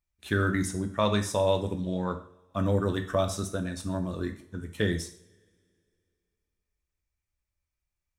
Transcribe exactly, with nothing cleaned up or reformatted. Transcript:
security. So we probably saw a little more unorderly process than is normally the case.